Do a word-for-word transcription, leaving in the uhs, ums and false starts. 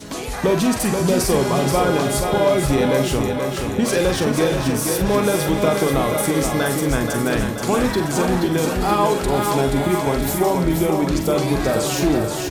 Logistic mess up and violence spoiled the election. This election get the smallest voter turnout since nineteen ninety-nine. Only twenty-seven million out of ninety-three point four million registered voters show.